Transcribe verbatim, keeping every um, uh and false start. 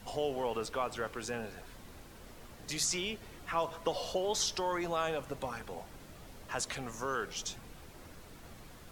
the whole world as God's representative. Do you see how the whole storyline of the Bible has converged